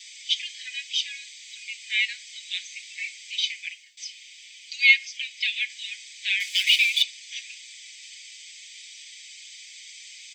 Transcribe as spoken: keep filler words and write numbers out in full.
একটু থানা বিশারদ পণ্ডিত নারায়ণদত্ত বাসে করে দেশের বাড়ি যাচ্ছে। দুই এক স্টপ যাওয়ার পর তার পাশে এসে বসল।